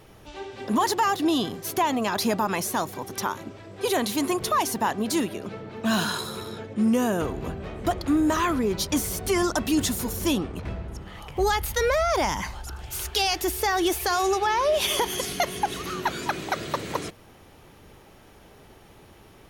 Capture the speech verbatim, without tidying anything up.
What about me, standing out here by myself all the time? You don't even think twice about me, do you? No. But marriage is still a beautiful thing. What's the matter? Scared to sell your soul away?